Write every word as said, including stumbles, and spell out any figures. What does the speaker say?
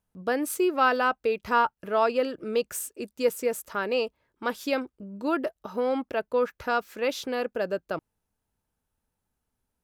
बन्सिवाला पेठा royal mix इत्यस्य स्थाने, मह्यं गुड् होम् प्रकोष्ठ फ्रेश्नर् प्रदत्तम्।